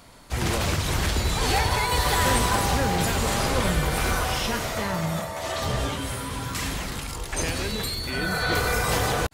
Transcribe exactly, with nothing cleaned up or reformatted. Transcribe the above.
Shut down. Cannon in.